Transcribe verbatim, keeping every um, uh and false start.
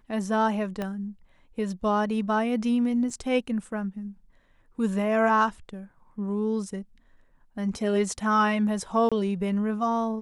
as I have done, his body by a demon is taken from him, who thereafter rules it, until his time has wholly been revolved.